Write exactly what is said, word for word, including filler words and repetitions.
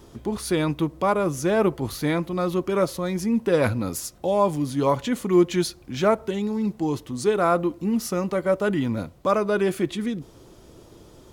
por cento para zero por cento nas operações internas. Ovos e hortifrutis já têm um imposto zerado em Santa Catarina. Para dar efetividade